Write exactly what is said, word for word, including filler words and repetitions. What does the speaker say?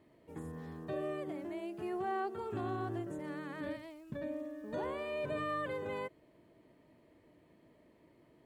where they make you welcome all the time. Way down in